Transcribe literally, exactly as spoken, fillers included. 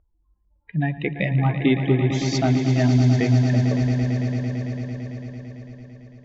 Can I take the M R T to Sanyang Temple?